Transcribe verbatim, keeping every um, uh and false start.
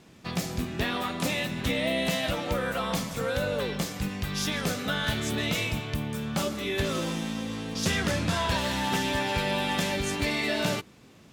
Now I can't get a word on through. She reminds me of you. She reminds